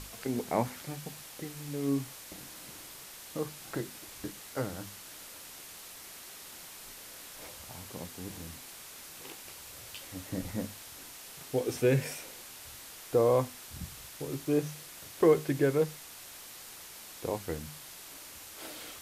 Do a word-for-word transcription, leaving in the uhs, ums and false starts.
Tunggu outfit dulu. Oke. Ah. I've got a good one. What's this? Dar. What's this? Put it together. Dolphin.